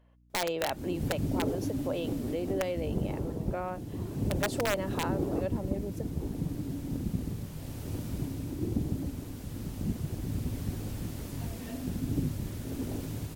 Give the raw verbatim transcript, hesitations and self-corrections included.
ไปแบบรีเฟล็กความรู้สึกตัวเองอยู่เรื่อยๆอะไรอย่างเงี้ยมันก็มันก็ช่วยนะคะมันก็ทำให้รู้สึก